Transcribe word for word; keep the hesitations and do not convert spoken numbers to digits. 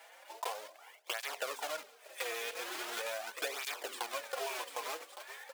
يعني انت مثلا هتلاقي انت اتفرجت اول ما اتفرجت